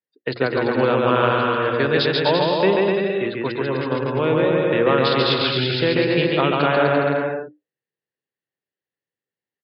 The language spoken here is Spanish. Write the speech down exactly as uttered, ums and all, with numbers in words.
Es la que acumula más reacciones, once, y después tenemos un nueve de Banshee, Misery y Al-Qaeda.